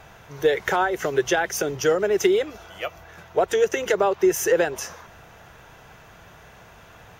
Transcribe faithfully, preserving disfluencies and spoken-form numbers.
The Kai from the Jackson Germany team. Yep. What do you think about this event?